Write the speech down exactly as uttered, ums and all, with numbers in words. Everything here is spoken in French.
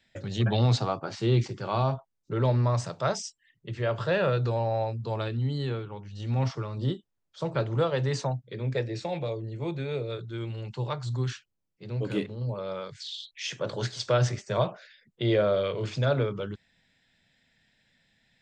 Je me dis, bon, ça va passer, et cetera. Le lendemain, ça passe. Et puis après, euh, dans, dans la nuit, euh, genre du dimanche au lundi, je sens que la douleur, elle descend. Et donc, elle descend bah, au niveau de, euh, de mon thorax gauche. Et donc, euh, Ok. bon, euh, je sais pas trop ce qui se passe, et cetera. Et euh, au final, euh, bah, le